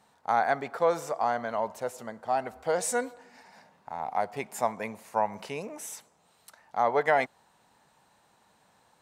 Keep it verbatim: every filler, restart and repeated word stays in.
Uh, and because I'm an Old Testament kind of person, uh, I picked something from Kings. Uh, we're going